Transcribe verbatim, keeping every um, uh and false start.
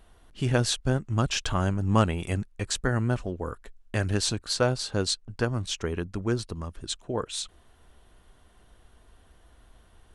He has spent much time and money in experimental work, and his success has demonstrated the wisdom of his course.